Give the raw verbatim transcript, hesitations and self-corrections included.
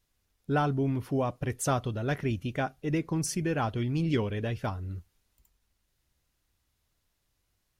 L'album fu apprezzato dalla critica ed è considerato il migliore dai fan.